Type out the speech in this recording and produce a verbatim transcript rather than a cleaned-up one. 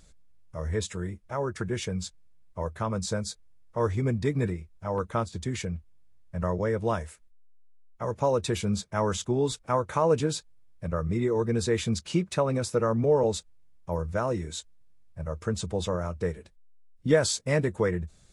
Our history, our traditions, our common sense, our human dignity, our Constitution, and our way of life. Our politicians, our schools, our colleges, and our media organizations keep telling us that our morals, our values, and our principles are outdated. Yes, antiquated,